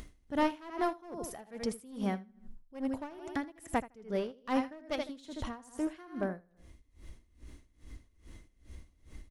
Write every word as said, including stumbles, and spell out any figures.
but I had no hopes ever to see him, when quite unexpectedly I heard that he should pass through Hamburg.